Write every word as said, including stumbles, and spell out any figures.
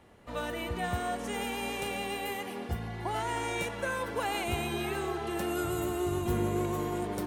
But it does it quite the way you do.